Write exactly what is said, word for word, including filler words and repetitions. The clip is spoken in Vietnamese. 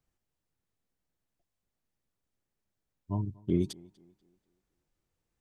Ngon. Chị